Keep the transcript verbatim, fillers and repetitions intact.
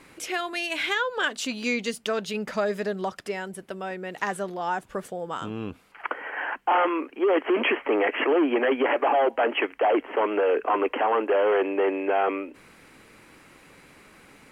Tell me, how much are you just dodging COVID and lockdowns at the moment as a live performer? Mm. Um, yeah, it's interesting actually. You know, you have a whole bunch of dates on the on the calendar, and then um,